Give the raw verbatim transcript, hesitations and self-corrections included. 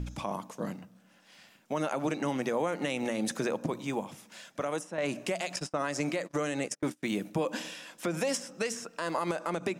park run. One that I wouldn't normally do. I won't name names because it'll put you off. But I would say get exercising, get running, it's good for you. But for this, this um, I'm, a, I'm a big